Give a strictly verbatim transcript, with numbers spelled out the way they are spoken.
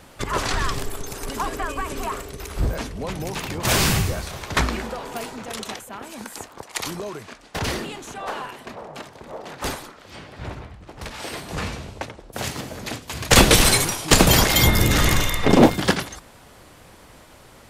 That's one more kill for the castle. You've got fighting down to science. Reloading. Being shot at.